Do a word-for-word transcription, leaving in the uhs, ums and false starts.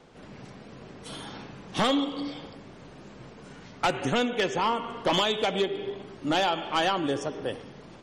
हम अध्ययन के साथ कमाई का भी एक नया आयाम ले सकते हैं।